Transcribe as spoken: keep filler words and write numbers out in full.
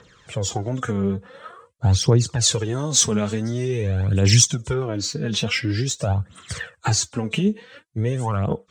Puis on se rend compte que ben, soit il se passe rien, soit l'araignée, elle a juste peur, elle, elle cherche juste à, à se planquer. Mais voilà,